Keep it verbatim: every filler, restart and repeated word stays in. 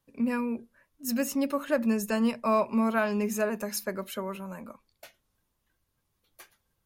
Miał zbyt niepochlebne zdanie o moralnych zaletach swego przełożonego.